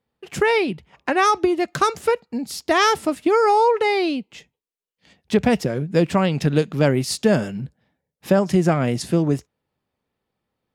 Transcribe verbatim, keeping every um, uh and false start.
trade, and I'll be the comfort and staff of your old age." Geppetto, though trying to look very stern, felt his eyes fill with